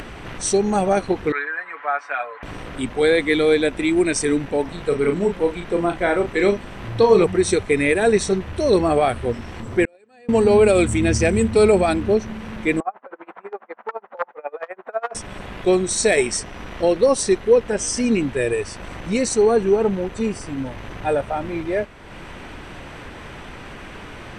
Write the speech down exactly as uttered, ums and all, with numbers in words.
son más bajos que los del año pasado. Y puede que lo de la tribuna sea un poquito, pero muy poquito más caro, pero todos los precios generales son todos más bajos. Pero además hemos logrado el financiamiento de los bancos que nos ha permitido que puedan comprar las entradas con seis o doce cuotas sin interés. Y eso va a ayudar muchísimo a la familia